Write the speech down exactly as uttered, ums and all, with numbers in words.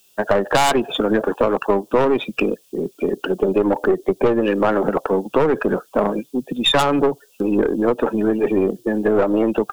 Calcar y que se lo había prestado a los productores y que, que pretendemos que, que queden en manos de los productores que los estaban utilizando y, y otros niveles de, de endeudamiento